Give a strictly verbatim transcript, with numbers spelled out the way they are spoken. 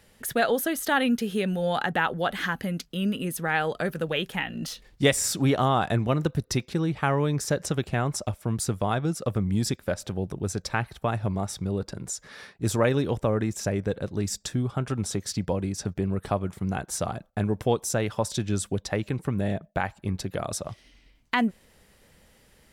We're also starting to hear more about what happened in Israel over the weekend. Yes, we are. And one of the particularly harrowing sets of accounts are from survivors of a music festival that was attacked by Hamas militants. Israeli authorities say that at least two hundred sixty bodies have been recovered from that site, and reports say hostages were taken from there back into Gaza. And